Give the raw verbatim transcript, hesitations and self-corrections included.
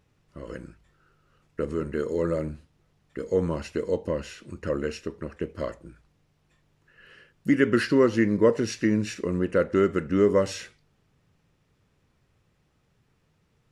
Harin. Da würden de Orlan, de Omas, de Opas und Taulestuk noch de Paten. Wie de bestur sin Gottesdienst und mit dat Döbe Dürwas,